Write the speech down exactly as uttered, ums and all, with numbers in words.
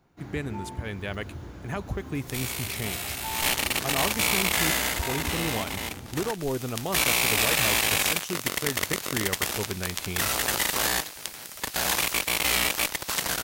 we've been in this pandemic and how quickly things can change. On August nineteenth, twenty twenty-one, little more than a month after the White House had essentially declared victory over COVID nineteen,